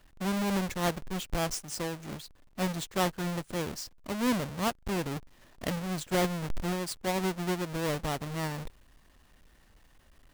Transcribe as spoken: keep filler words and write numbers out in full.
One woman tried to push past the soldiers and to strike her in the face, a woman, not thirty, and who was dragging a poor, squalid little boy by the hand.